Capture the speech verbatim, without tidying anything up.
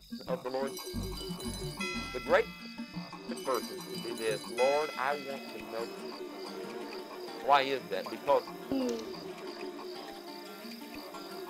of the Lord Jesus. The great person is this: Lord, I want to know you. Why is that? Because